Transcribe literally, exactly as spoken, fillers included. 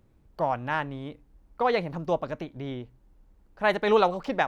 ก่อนหน้านี้ก็ยังเห็นทำตัวปกติดีใครจะไปรู้เราเขาคิดแบบ